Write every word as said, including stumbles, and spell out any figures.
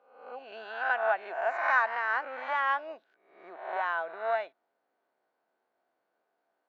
มันวันหยุดราชการนะรู้ยังหยุดยาวด้วย